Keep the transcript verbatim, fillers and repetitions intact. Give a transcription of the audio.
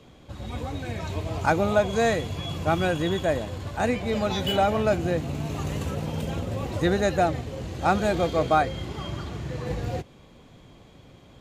আগুন লাগছে আমরা জীবিতায় আরে কি মসজিদ ছিল আগুন লাগছে জীবিত যেতাম আমরা ভাই